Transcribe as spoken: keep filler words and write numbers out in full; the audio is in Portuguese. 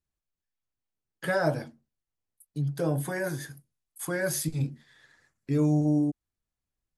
Cara, então foi, as- foi assim.